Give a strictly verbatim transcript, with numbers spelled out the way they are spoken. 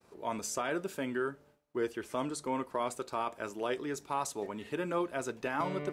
on the side of the finger with your thumb just going across the top as lightly as possible. When you hit a note as a down with the